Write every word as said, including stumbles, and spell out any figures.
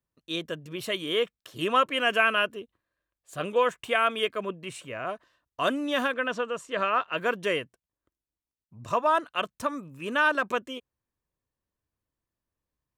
एतद्विषये किमपि न जानाति। सङ्गोष्ठ्याम् एकमुद्दिश्य अन्यः गणसदस्यः अगर्जयत्, भवान् अर्थं विना लपति।